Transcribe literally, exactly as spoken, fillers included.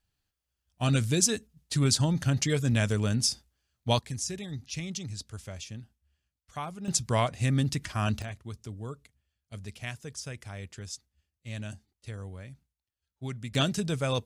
On a visit to his home country of the Netherlands, while considering changing his profession, Providence brought him into contact with the work of the Catholic psychiatrist Anna Terraway, who had begun to develop